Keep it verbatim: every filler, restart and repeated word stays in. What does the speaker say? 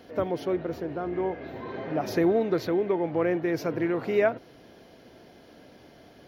Estamos hoy presentando la segunda, el segundo componente de esa trilogía.